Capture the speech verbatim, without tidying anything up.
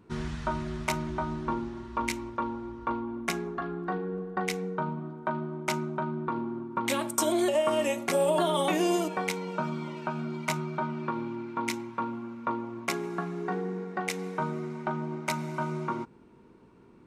Got to let it go.